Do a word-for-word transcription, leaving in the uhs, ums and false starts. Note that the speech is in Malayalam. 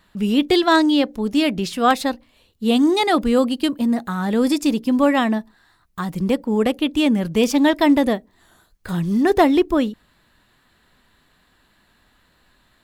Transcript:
വീട്ടിൽ വാങ്ങിയ പുതിയ ഡിഷ് വാഷർ എങ്ങനെ ഉപയോഗിക്കും എന്ന് ആലോചിച്ചിരിക്കുമ്പോഴാണ് അതിന്റെ കൂടെ കിട്ടിയ നിർദ്ദേശങ്ങൾ കണ്ടത്. കണ്ണു തള്ളിപ്പോയി.